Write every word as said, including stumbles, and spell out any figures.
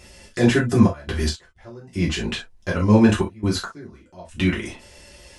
entered the mind of his Capellan agent at a moment when he was clearly off duty.